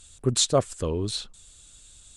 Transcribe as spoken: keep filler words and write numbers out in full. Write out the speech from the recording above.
Good stuff, those.